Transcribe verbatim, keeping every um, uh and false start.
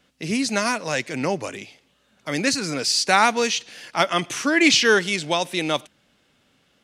He's not like a nobody. I mean, this is an established, I'm pretty sure he's wealthy enough.